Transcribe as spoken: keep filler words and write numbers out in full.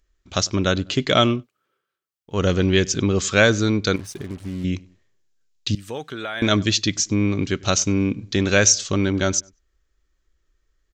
passt man da die Kick an. Oder wenn wir jetzt im Refrain sind, dann ist irgendwie die Vocal Line am wichtigsten und wir passen den Rest von dem ganzen